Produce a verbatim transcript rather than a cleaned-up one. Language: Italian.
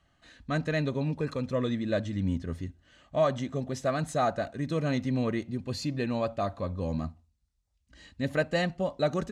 mantenendo comunque il controllo di villaggi limitrofi. Oggi, con questa avanzata, ritornano i timori di un possibile nuovo attacco a Goma. Nel frattempo, la Corte